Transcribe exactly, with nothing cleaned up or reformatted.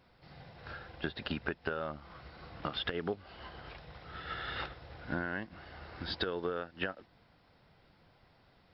just to keep it uh, uh, stable. Alright, still the